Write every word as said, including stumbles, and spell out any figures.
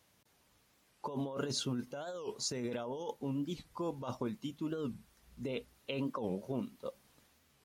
Como resultado, se grabó un disco bajo el título de "En conjunto".